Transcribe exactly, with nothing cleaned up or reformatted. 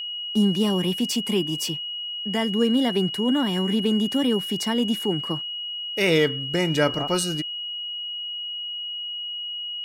In via Orefici tredici. Dal duemilaventuno è un rivenditore ufficiale di Funko. E Benja, a proposito di